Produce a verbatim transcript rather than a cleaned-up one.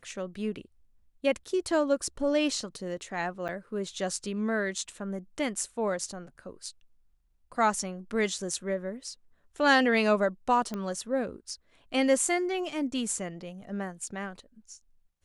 natural beauty. Yet Quito looks palatial to the traveler who has just emerged from the dense forest on the coast. Crossing bridgeless rivers, floundering over bottomless roads, and ascending and descending immense mountains.